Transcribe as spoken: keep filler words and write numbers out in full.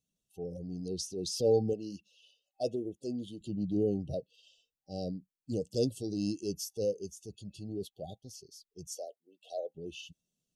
for. I mean, there's there's so many other things you could be doing, but um, you know, thankfully, it's the it's the continuous practices. It's that recalibration